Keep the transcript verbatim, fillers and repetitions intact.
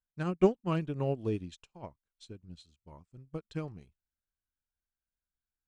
"Now, don't mind an old lady's talk," said Missus Boffin, "but tell me,